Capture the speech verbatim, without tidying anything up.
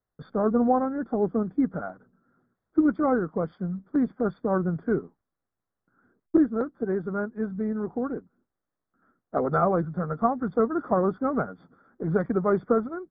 star then one on your telephone keypad. To withdraw your question, please press star then two. Please note today's event is being recorded. I would now like to turn the conference over to Carlos Gomez, Executive Vice President,